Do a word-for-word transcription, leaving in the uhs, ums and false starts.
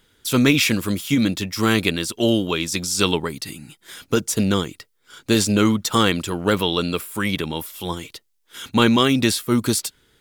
Transformation from human to dragon is always exhilarating, but tonight, there's no time to revel in the freedom of flight. My mind is focused